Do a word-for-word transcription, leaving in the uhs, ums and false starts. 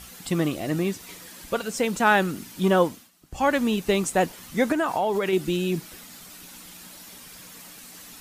too many enemies. But at the same time, you know, part of me thinks that you're gonna already be